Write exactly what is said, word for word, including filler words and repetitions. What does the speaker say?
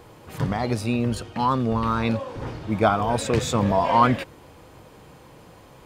for magazines, online. We got also some uh, on